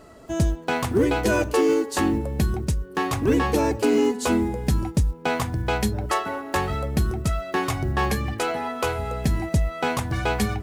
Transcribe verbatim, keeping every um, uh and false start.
Rika Kitchen, Rika Kitchen.